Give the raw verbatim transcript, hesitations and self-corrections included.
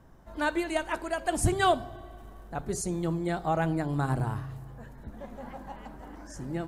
Nabi lihat aku datang senyum, tapi senyumnya orang yang marah. Senyum